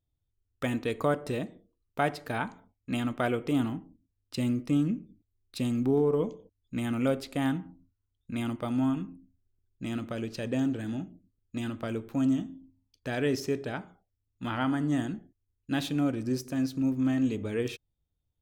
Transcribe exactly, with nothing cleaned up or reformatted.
Pentekote, Paska, nino pa lutino, ceng ting, ceng buru, nino loc ken, nino pa mon, nino pa lucaden remo, nino pa lupunye, tarehe sita, mwaka ma nyen, National Resistance Movement Liberation